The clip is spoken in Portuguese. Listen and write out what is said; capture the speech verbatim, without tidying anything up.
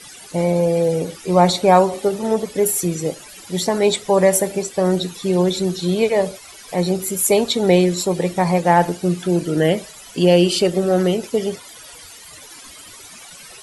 É, eu acho que é algo que todo mundo precisa, justamente por essa questão de que hoje em dia a gente se sente meio sobrecarregado com tudo, né? E aí chega um momento que a gente